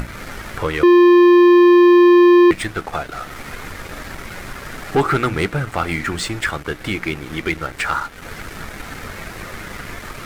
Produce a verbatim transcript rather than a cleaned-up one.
朋友，真的快了。我可能没办法语重心长地递给你一杯暖茶，